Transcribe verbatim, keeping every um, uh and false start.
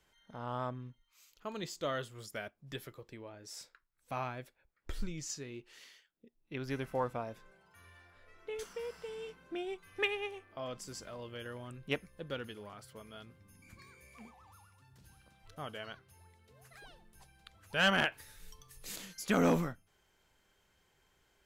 Um, how many stars was that, difficulty-wise? Five. Please say. It was either four or five. Oh, it's this elevator one? Yep. It better be the last one, then. Oh, damn it. Damn it! Start over!